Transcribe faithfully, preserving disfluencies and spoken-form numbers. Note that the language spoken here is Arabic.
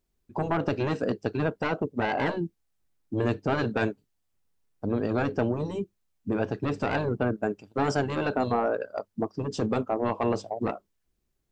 يكون برضه التكلفة التكلفة بتاعته تبقى أقل من الاقتراض البنكي. تمام، الإيجار التمويلي بيبقى تكلفته أقل من الاقتراض البنكي. فده مثلا ليه يقول لك أنا ما ما اقترضتش البنك على طول أخلص عقود، لا،